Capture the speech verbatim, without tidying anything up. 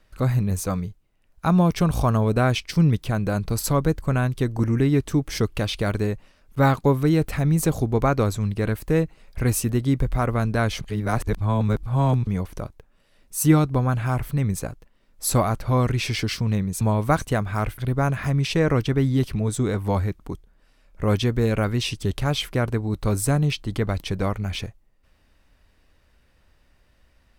گاه نظامی. اما چون خانواده‌اش چون می‌کندن تا ثابت کنن که گلوله توپ شوکش کرده و قوه تمیز خوب و بد از اون گرفته، رسیدگی به پروندهش قیوت پام پام میافتاد. زیاد با من حرف نمیزد. ساعتها ریشش شونه میزد. ما وقتی هم حرف تقریبا همیشه راجع به یک موضوع واحد بود. راجع به روشی که کشف کرده بود تا زنش دیگه بچه دار نشه.